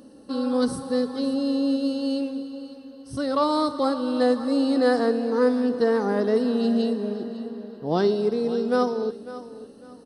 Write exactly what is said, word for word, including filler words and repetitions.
المستقيم صراط الذين أنعمت عليهم غير المغضوب